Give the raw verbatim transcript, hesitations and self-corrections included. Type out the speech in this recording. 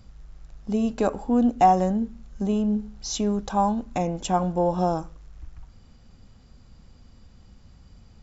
Lee Geck Hoon Ellen Lim Siah Tong and Zhang Bohe